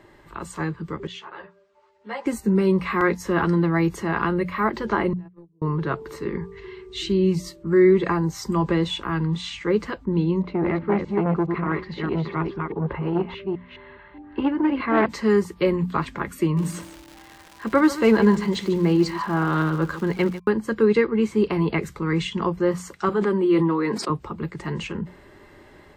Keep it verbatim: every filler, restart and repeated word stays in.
outside of her brother's shadow. Meg is the main character and the narrator, and the character that I never warmed up to. She's rude and snobbish and straight up mean to every single character she interacts with on page, even the characters in flashback scenes. Her brother's fame unintentionally made her become an influencer, but we don't really see any exploration of this other than the annoyance of public attention.